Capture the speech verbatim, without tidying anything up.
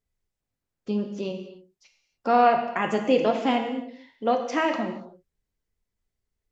จริงๆก็อาจจะติดรสแฟนรสชาติของ